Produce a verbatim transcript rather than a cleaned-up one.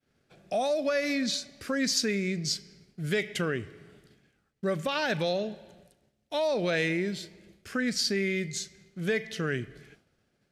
always precedes victory. Revival always precedes victory.